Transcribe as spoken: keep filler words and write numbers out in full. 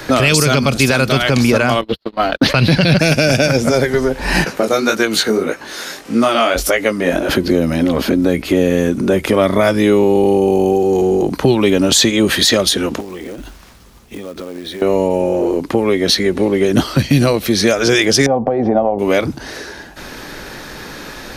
no, creure estem, que a partir d'ara tot canviarà. Estan mal acostumats. Fa tant de temps que dura. No, no, està canviant, efectivament. El fet de que, de que la ràdio pública no sigui oficial, sinó pública, i la televisió pública sigui pública i no, i no oficial, és a dir, que sigui del país i no del govern,